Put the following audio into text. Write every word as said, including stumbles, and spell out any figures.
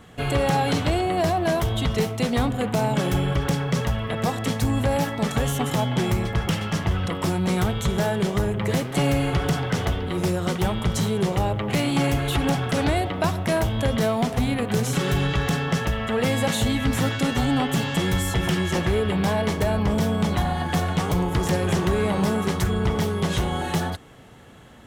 T'es arrivé alors, tu t'étais bien préparé. La porte est ouverte, entrer sans frapper. T'en connais un qui va le regretter. Il verra bien quand il aura payé. Tu le connais par cœur, t'as bien rempli le dossier. Pour les archives, une photo d'identité. Si vous avez le mal d'amour, on vous a joué un mauvais tour.